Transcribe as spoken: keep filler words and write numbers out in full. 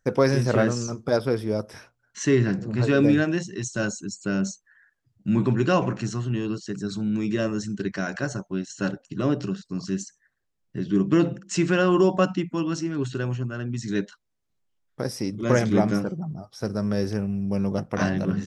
Te puedes En encerrar en ciudades, un pedazo de ciudad, sí, exacto. no Que en salir ciudades de muy ahí. grandes estás, estás muy complicado porque en Estados Unidos las distancias son muy grandes entre cada casa, puedes estar kilómetros, entonces es duro. Pero si fuera Europa, tipo algo así, me gustaría mucho andar en bicicleta. Pues sí, La por ejemplo, bicicleta, Ámsterdam. Ámsterdam debe ser un buen lugar para andar algo en